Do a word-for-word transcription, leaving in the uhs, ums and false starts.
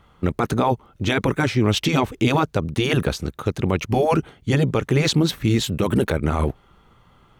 پتہٕ گوٚو J Prakash university of Eva تبدیل گژھنہٕ خٲطرٕ مجبوٗر ییٚلہ برکلییس منٛز فیس دۄگنہٕ کرنہٕ آو۔